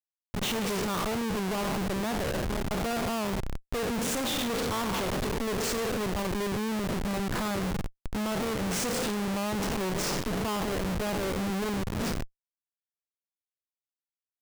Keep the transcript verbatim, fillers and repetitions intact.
chooses not only the wealth of another, but above all, their incestuous object to be absorbed by the union of mankind, mother and sister in the man's case, the father and brother in the woman's.